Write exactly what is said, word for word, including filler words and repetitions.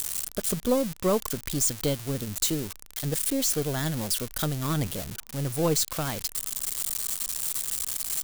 But the blow broke the piece of dead wood in two, and the fierce little animals were coming on again when a voice cried,